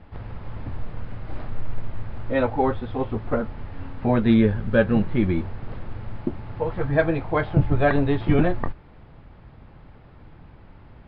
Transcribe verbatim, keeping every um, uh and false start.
And of course it's also prepped for the bedroom T V. Folks, if you have any questions regarding this unit,